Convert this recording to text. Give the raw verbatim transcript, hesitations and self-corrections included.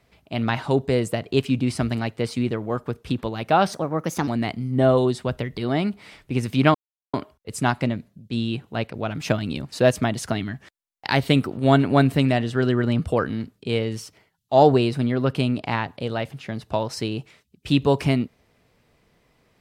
And my hope is that if you do something like this, you either work with people like us or work with someone that knows what they're doing. Because if you don't, it's not going to be like what I'm showing you. So that's my disclaimer. I think one one thing that is really, really important is always when you're looking at a life insurance policy, people can